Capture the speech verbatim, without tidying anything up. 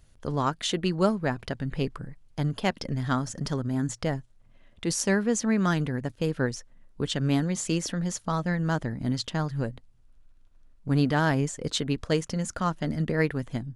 The lock should be well wrapped up in paper and kept in the house until a man's death, to serve as a reminder of the favors which a man receives from his father and mother in his childhood. When he dies, it should be placed in his coffin and buried with him.